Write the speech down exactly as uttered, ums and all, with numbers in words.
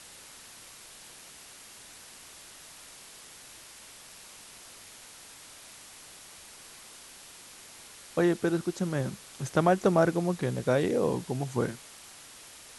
Oye, pero escúchame, ¿está mal tomar como que en la calle o cómo fue?